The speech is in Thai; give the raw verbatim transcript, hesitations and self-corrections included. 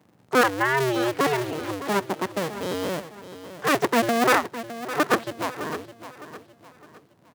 ก่อนหน้านี้ก็ยังเห็นทำตัวปกติดีอาจจะเป็นเพราะว่าเขาก็คิดแบบนั้น